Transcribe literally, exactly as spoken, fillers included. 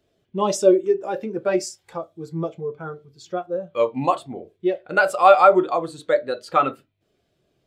Nice. So I think the bass cut was much more apparent with the Strat there. Uh, much more. Yeah. And that's I, I would I would suspect that's kind of